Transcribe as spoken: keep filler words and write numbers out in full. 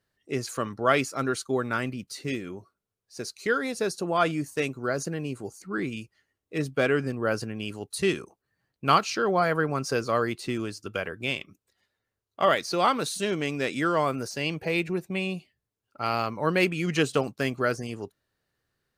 is from Bryce underscore ninety-two. It says, curious as to why you think Resident Evil three is better than Resident Evil two. Not sure why everyone says R E two is the better game. All right, so I'm assuming that you're on the same page with me, um, or maybe you just don't think Resident Evil